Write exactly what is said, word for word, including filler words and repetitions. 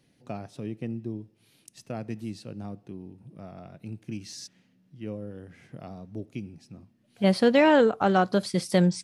So you can do strategies on how to uh, increase your uh, bookings. No? Yeah, so there are a lot of systems